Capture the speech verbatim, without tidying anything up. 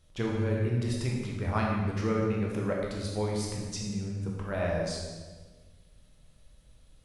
Joe heard indistinctly behind him the droning of the rector's voice continuing the prayers.